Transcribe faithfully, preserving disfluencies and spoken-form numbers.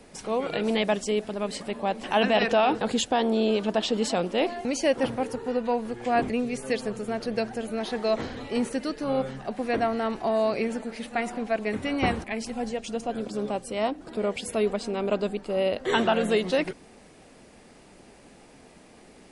Mi najbardziej podobał się wykład Alberto o Hiszpanii w latach sześćdziesiątych. Mi się też bardzo podobał wykład lingwistyczny, to znaczy doktor z naszego instytutu opowiadał nam o języku hiszpańskim w Argentynie. A jeśli chodzi o przedostatnią prezentację, którą przedstawił właśnie nam rodowity Andaluzyjczyk,